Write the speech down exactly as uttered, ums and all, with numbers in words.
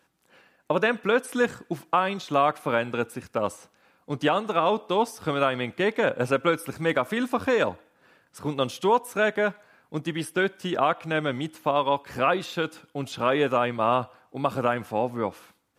Aber dann plötzlich, auf einen Schlag, verändert sich das. Und die anderen Autos kommen einem entgegen. Es hat plötzlich mega viel Verkehr. Es kommt noch ein Sturzregen und die bis dorthin angenehmen Mitfahrer kreischen und schreien einem an und machen einem Vorwürfe.